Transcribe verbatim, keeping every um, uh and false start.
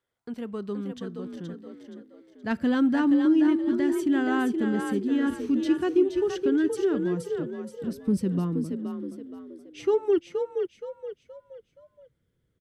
întrebă domnul cel bătrân. Dacă l-am dat mâine cu deasila la altă meserie, ar fugi ca din pușcă înălțimea voastră, răspunse Bumble. Și omul, și omul, și omul, și omul,